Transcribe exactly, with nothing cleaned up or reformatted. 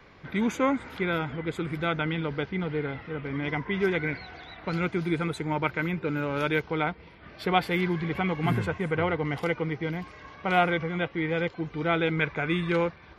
multiuso, que era lo que solicitaban también los vecinos de la, de la Pedanía de Campillo, ya que cuando no esté utilizándose como aparcamiento en el horario escolar, se va a seguir utilizando como antes se hacía, pero ahora con mejores condiciones, para la realización de actividades culturales, mercadillos,